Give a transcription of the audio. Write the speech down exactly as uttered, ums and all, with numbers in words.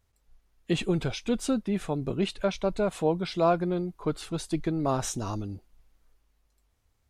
Ich unterstütze die vom Berichterstatter vorgeschlagenen kurzfristigen Maßnahmen.